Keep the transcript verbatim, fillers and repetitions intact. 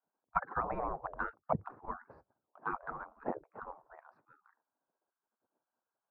But Carlini would not quit the forest without knowing what had become of Leo's father.